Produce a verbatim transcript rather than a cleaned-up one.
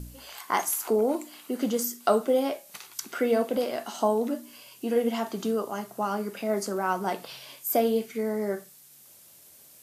At school, you could just open it, pre-open it at home. You don't even have to do it like while your parents are around. Like, say if you're